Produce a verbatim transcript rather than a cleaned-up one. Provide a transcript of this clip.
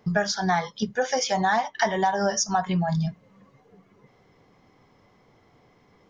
personal y profesional a lo largo de su matrimonio.